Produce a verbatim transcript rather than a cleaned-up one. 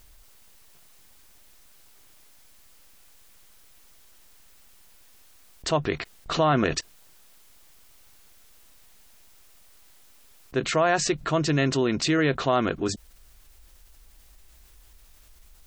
Topic: Climate. The Triassic continental interior climate was